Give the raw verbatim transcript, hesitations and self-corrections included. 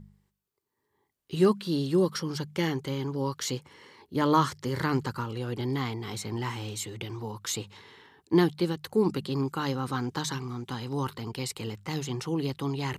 Joki juoksunsa käänteen vuoksi ja Lahti rantakallioiden näennäisen läheisyyden vuoksi näyttivät kumpikin kaivavan Tasangon tai vuorten keskelle täysin suljetun järven.